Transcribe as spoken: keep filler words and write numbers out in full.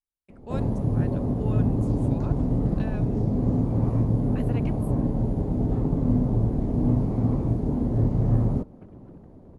Und so weiter und so fort. Ähm, also, da gibt's